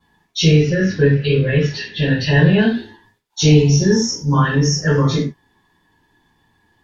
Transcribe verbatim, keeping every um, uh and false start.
Jesus with erased genitalia. Jesus minus erotic